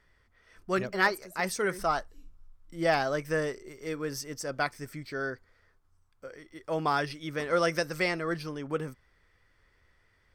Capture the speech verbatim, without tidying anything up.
Well, yep. and I, I sort of thought, yeah, like the it was it's a Back to the Future uh, homage even, or like that the van originally would have